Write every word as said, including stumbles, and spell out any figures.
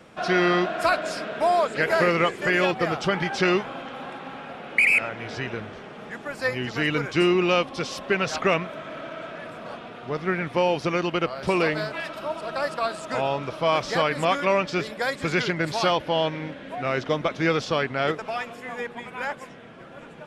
To touch, pause, get further upfield than the twenty-two. Uh, New Zealand, New Zealand do love to spin a scrum. Whether it involves a little bit of pulling on the far side. Mark Lawrence has positioned himself on. No, he's gone back to the other side now.